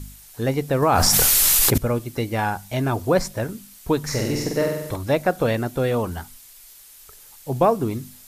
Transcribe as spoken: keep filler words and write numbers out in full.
λέγεται Rust και πρόκειται για ένα western που εξελίσσεται τον δέκατο ένατο αιώνα. Ο Baldwin